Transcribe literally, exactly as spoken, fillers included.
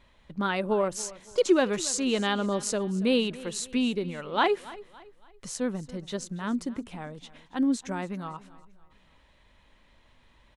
My horse, did you ever see an animal so made for speed in your life? The servant had just mounted the carriage and was driving off.